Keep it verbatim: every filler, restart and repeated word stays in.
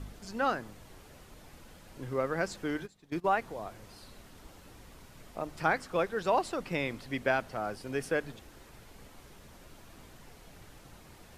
is none. And whoever has food is to do likewise. Um, tax collectors also came to be baptized, and they said,